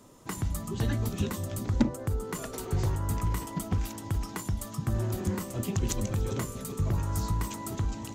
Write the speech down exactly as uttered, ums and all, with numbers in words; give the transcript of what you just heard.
Usiadek, usiadek. Odcinku się